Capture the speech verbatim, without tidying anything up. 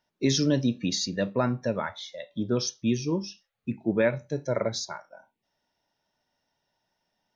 És un edifici de planta baixa i dos pisos i coberta terrassada.